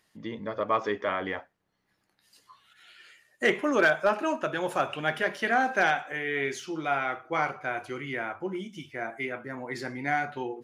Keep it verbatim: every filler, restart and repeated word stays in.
di Database Italia. Ecco, allora, l'altra volta abbiamo fatto una chiacchierata eh, sulla quarta teoria politica e abbiamo esaminato